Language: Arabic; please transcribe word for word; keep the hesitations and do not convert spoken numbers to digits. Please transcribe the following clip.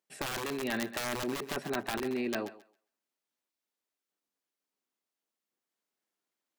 فعلمني يعني انت لو جيت مثلا هتعلمني ايه الاول؟